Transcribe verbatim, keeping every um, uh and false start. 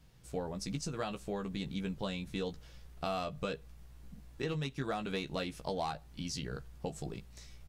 four. Once it gets to the round of four, it'll be an even playing field, uh, but it'll make your round of eight life a lot easier, hopefully.